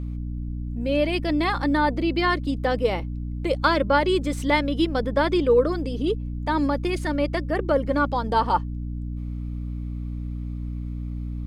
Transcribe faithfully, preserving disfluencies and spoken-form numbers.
मेरे कन्नै अनादरी ब्यहार कीता गेआ ऐ ते हर बारी जिसलै मिगी मददा दी लोड़ होंदी ही तां मते समें तगर बलगना पौंदा हा।